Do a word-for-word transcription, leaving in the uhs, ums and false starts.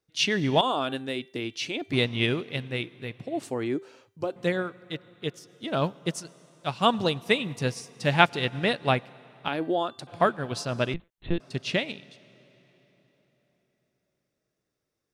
cheer you on and they, they champion you and they, they pull for you, but they're it it's you know it's a humbling thing to to have to admit, like, I want to partner with somebody to, to change.